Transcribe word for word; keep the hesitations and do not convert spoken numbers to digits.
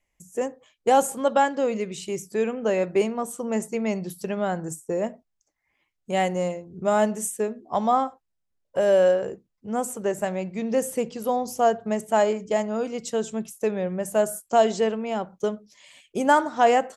Ya aslında ben de öyle bir şey istiyorum da ya benim asıl mesleğim endüstri mühendisi. Yani mühendisim ama e, nasıl desem ya günde sekiz on saat mesai yani öyle çalışmak istemiyorum. Mesela stajlarımı yaptım. İnan hayat